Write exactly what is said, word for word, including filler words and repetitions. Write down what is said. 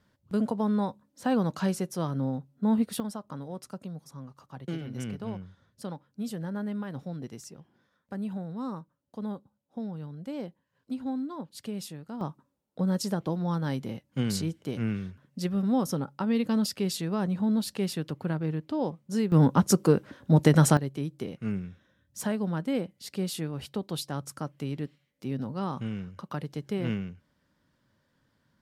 文庫本の最後の解説はあのノンフィクション作家の大塚きむ子さんが書かれてるんですけど、うんうんうん、そのにじゅうななねんまえの本でですよ。やっぱ日本はこの本を読んで日本の死刑囚が同じだと思わないでほしいって、うんうん、自分もそのアメリカの死刑囚は日本の死刑囚と比べると随分熱くもてなされていて、うん、最後まで死刑囚を人として扱っているっていうのが書かれてて、うんうん、